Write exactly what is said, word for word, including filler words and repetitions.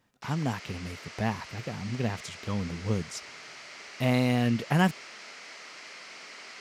I'm not going to make it back. I got, I'm going to have to go in the woods. And and I've